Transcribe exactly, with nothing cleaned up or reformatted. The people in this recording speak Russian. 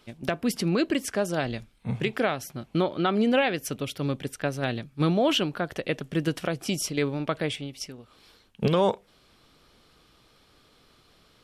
Допустим, мы предсказали. Uh-huh. Прекрасно. Но нам не нравится то, что мы предсказали. Мы можем как-то это предотвратить, либо мы пока еще не в силах? Ну...